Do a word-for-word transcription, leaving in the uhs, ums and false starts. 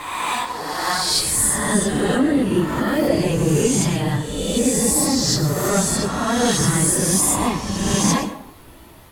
As a permanently private-label retailer, it is essential for us to prioritize the respect, protect,